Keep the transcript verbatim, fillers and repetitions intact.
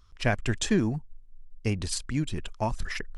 Chapter two, A Disputed Authorship.